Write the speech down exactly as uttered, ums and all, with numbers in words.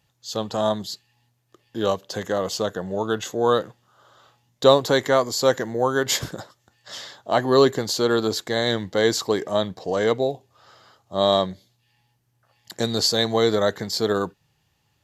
Sometimes you'll have to take out a second mortgage for it. Don't take out the second mortgage. I really consider this game basically unplayable. Um, in the same way that I consider